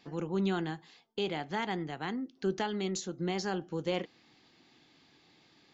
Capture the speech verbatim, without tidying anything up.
borgonyona era d'ara endavant totalment sotmesa al poder